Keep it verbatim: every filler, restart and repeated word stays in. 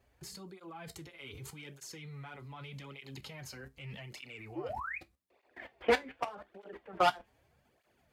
would still be alive today if we had the same amount of money donated to cancer in nineteen eighty-one. Terry Fox would have survived